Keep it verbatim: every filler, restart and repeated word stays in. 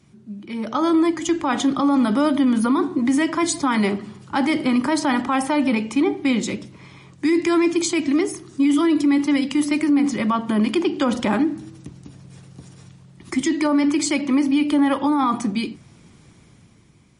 E, alanına küçük parçanın alanına böldüğümüz zaman bize kaç tane adet yani kaç tane parsel gerektiğini verecek. Büyük geometrik şeklimiz yüz on iki metre ve iki yüz sekiz metre ebatlarındaki dikdörtgen. Küçük geometrik şeklimiz bir kenarı on altı bir